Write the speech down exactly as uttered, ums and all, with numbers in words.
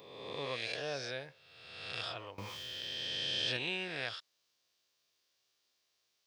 במקרה הזה, חלום. ג'נין